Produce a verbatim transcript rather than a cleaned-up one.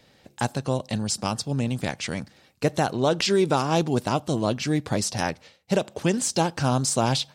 ethical, and responsible manufacturing. Get that luxury vibe without the luxury price tag. Hit up quince.com slash